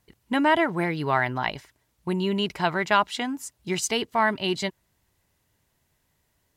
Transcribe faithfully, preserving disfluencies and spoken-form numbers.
No matter where you are in life, when you need coverage options, your State Farm agent